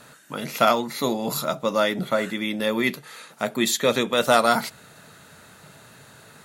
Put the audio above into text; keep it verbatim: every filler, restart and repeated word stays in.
Mae'n llawn llwch a byddai'n rhaid i fi newid a gwisgo rhywbeth arall.